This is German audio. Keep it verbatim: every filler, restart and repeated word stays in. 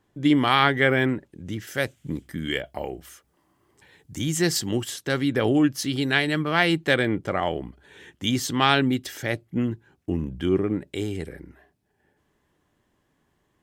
die mageren, die fetten Kühe auf. Dieses Muster wiederholt sich in einem weiteren Traum, diesmal mit fetten und dürren Ähren.